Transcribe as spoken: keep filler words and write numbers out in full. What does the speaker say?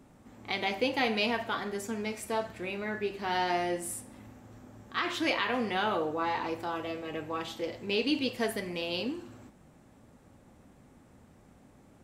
And I think I may have gotten this one mixed up, Dreamer, because actually I don't know why I thought I might have watched it. Maybe because the name.